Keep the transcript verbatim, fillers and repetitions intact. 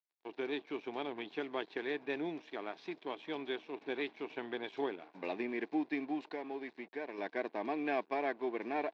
Los Derechos Humanos, Michelle Bachelet denuncia la situación de esos derechos en Venezuela. Vladimir Putin busca modificar la Carta Magna para gobernar